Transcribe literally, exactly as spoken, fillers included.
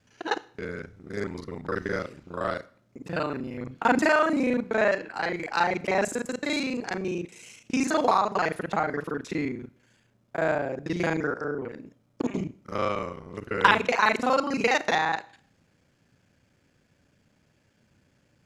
Yeah, man was gonna break out and riot. I'm telling you. I'm telling you, but I I guess it's a thing. I mean, he's a wildlife photographer too. Uh, the younger Irwin. Oh, okay. I, I totally get that.